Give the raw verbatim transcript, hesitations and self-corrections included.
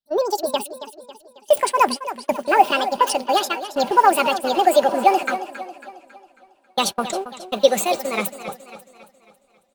Innymi dziećmi z wioski. Wszystko szło dobrze, dopóki mały Franek nie podszedł do Jasia i nie próbował zabrać mu jednego z jego ulubionych aut. Jaś poczuł, jak w jego sercu narasta.